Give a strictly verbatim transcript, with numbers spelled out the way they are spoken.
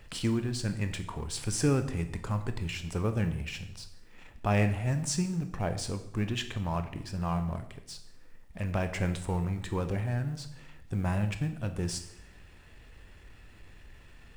Coitus and intercourse facilitate the competitions of other nations by enhancing the price of British commodities in our markets, and by transforming to other hands the management of this